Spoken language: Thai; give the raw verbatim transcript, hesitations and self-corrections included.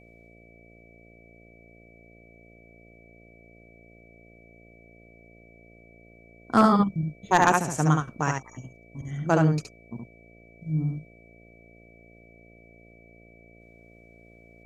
เออไปอาสาสมัครไปบอลลูน